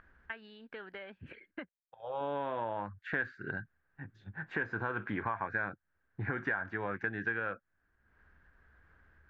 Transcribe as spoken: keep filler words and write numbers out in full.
阿姨，对不对？哦，确实，确实他的笔画好像有讲究啊，跟你这个